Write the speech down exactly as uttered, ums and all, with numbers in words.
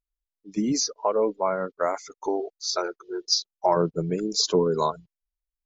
These autobiographical segments are the main storyline.